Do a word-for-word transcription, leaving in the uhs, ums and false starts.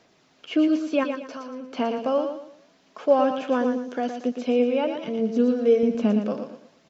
Chu Siang Tong Temple, Kuo Chuan Presbyterian and Zu Lin Temple.